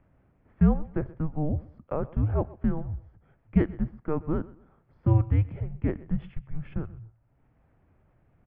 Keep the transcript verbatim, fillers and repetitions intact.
Film festivals are to help films get discovered so they can get distribution.